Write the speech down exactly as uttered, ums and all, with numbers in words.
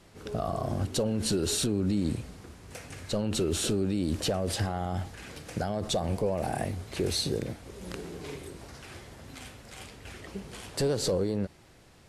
哦，中指竖立，中指竖立交叉，然后转过来就是了。这个手印